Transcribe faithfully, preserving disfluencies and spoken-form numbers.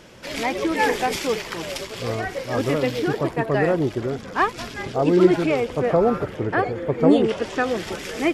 На тёртую картошку. А, а, вот это тёртая какая? Подгородники, да? А? А вы имеете под соломку, что ли? А? Под соломку? Не, не под соломку.